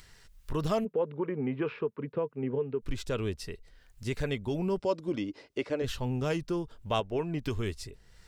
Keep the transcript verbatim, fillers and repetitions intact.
প্রধান পদগুলির নিজস্ব পৃথক নিবন্ধ পৃষ্ঠা রয়েছে, যেখানে গৌণ পদগুলি এখানে সংজ্ঞায়িত বা বর্ণিত হয়েছে।